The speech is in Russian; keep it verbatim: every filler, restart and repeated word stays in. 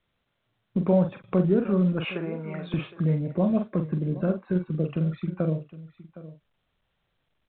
Мы полностью поддерживаем расширение и осуществление планов по стабилизации освобожденных секторов.